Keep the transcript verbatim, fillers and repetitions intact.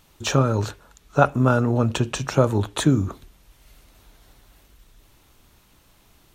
child, that man wanted to travel too.